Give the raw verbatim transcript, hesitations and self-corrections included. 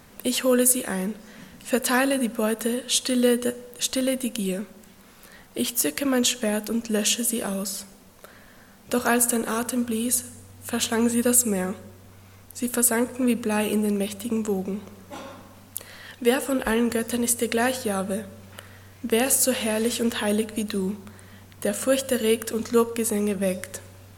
Ich hole sie ein, verteile die Beute, stille, de, stille die Gier. Ich zücke mein Schwert und lösche sie aus. Doch als dein Atem blies, verschlang sie das Meer. Sie versanken wie Blei in den mächtigen Wogen. Wer von allen Göttern ist dir gleich, Jahwe? Wer ist so herrlich und heilig wie du, der Furcht erregt und Lobgesänge weckt?